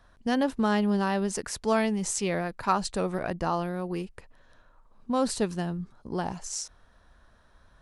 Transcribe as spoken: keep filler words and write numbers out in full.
None of mine when I was exploring the Sierra cost over a dollar a week. Most of them less.